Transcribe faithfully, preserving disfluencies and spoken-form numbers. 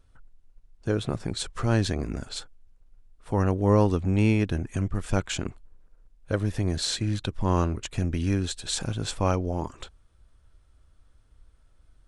There is nothing surprising in this, for in a world of need and imperfection, everything is seized upon which can be used to satisfy want.